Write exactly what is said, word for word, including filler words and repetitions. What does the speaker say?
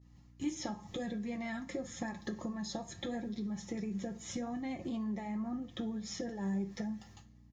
Il software viene anche offerto come software di masterizzazione in Daemon Tools Lite.